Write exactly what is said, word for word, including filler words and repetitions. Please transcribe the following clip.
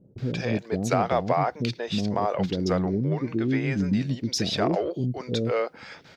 Den mit Sarah Wagenknecht mal auf den Salomonen gewesen. Die lieben sich ja auch und äh,